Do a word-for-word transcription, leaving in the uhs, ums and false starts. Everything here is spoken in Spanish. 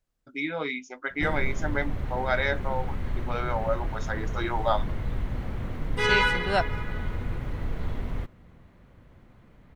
divertido y siempre que ellos me dicen, ven, vamos a jugar esto, cualquier tipo de videojuego, pues ahí estoy yo jugando. Sí, sin duda.